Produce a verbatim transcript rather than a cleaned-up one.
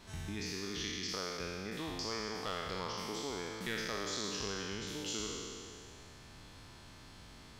Если вы решите исправить этот недуг своими руками в домашних условиях, я оставлю ссылочку на видеоинструкцию.